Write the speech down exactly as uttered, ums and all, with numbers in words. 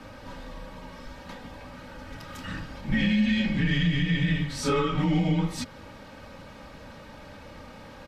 Nimic să nu-ți